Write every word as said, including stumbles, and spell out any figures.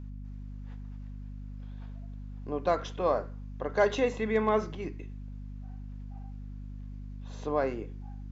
Ну так что, прокачай себе мозги свои.